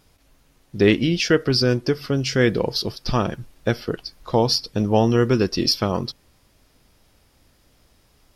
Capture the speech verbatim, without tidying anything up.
They each represent different trade-offs of time, effort, cost, and vulnerabilities found.